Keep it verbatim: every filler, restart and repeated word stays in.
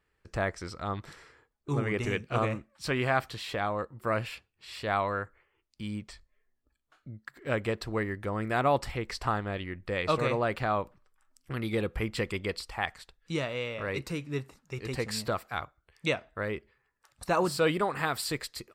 taxes. Um, Ooh, let me get dang. to it. Okay. Um, so you have to shower, brush, shower, eat, uh, get to where you're going. That all takes time out of your day. Okay. Sort of like how when you get a paycheck, it gets taxed. Yeah, yeah, yeah. Right. It take they, they take it takes stuff out. Yeah. Right. So that would. So you don't have sixteen.